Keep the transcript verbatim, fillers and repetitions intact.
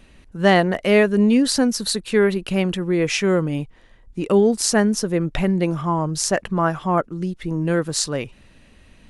Then, ere the new sense of security came to reassure me, the old sense of impending harm set my heart leaping nervously.